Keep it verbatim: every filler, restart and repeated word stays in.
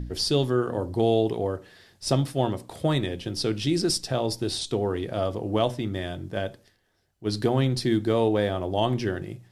or silver or gold or some form of coinage. And so Jesus tells this story of a wealthy man that was going to go away on a long journey,